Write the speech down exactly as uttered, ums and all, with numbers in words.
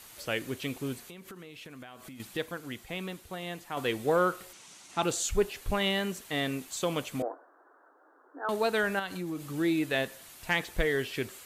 site, which includes information about these different repayment plans, how they work, how to switch plans, and so much more. Now, whether or not you agree that taxpayers should